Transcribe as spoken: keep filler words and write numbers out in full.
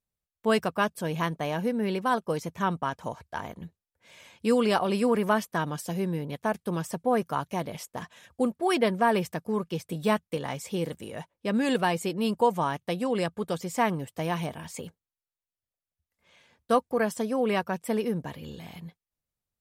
Poika katsoi häntä ja hymyili valkoiset hampaat hohtaen. Julia oli juuri vastaamassa hymyyn ja tarttumassa poikaa kädestä, kun puiden välistä kurkisti jättiläishirviö ja mylväisi niin kovaa, että Julia putosi sängystä ja heräsi. Tokkurassa Julia katseli ympärilleen.